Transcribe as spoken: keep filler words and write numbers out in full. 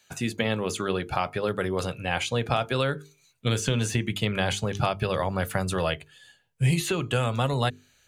Matthews Band was really popular, but he wasn't nationally popular. And as soon as he became nationally popular, all my friends were like, he's so dumb. I don't like